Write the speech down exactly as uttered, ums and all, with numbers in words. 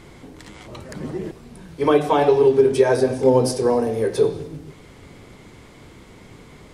You might find a little bit of jazz influence thrown in here too.